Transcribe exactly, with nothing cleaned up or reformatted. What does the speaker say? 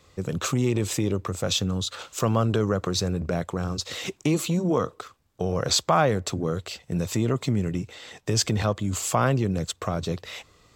and creative theater professionals from underrepresented backgrounds. If you work or aspire to work in the theater community, this can help you find your next project